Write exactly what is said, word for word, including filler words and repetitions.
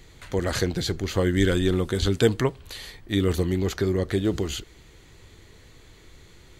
pues la gente se puso a vivir allí en lo que es el templo, y los domingos que duró aquello, pues